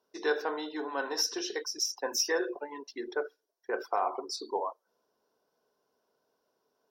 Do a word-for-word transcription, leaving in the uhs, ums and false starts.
sie der Familie humanistisch-existenziell orientierter Verfahren zugeordnet.